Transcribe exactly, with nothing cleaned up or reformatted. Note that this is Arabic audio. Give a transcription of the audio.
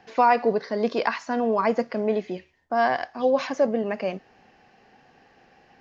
بترفعِك وبتخلّيكِ أحسن وعايزة تكمّلي فيها، فهو حسب المكان.